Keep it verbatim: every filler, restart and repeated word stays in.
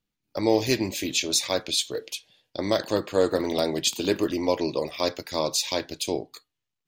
A more hidden feature was HyperScript, a macro programming language deliberately modeled on HyperCard's HyperTalk.